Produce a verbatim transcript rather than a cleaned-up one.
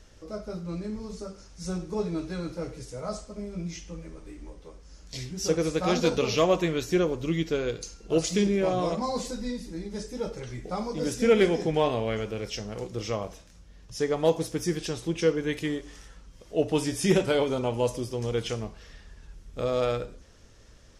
Така донемило за, за година, дена, така ќе се распадне, ништо нема да има тоа. Сакате да кажете, државата инвестира во другите општини, а... Нормално се да инвестира, треби. Тамо инвестирали во Куманово, ајде да речеме, државата. Сега малку специфичен случај, бидејќи опозицијата е овде на власт, условно речено.